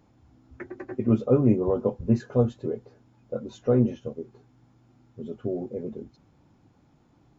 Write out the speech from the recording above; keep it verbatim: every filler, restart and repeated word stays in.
It was only when I got this close to it that the strangeness of it was at all evident.